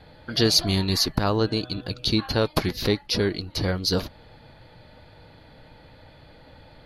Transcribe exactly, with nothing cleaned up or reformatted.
Largest municipality in Akita Prefecture in terms of